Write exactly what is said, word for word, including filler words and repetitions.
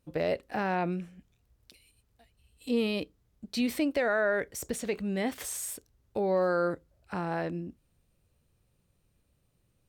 bit. Um, it, do you think there are specific myths or um,